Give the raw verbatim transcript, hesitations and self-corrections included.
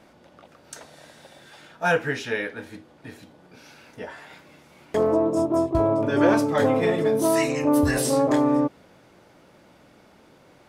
I'd appreciate it if you, if you, yeah. The best part, you can't even see it. This.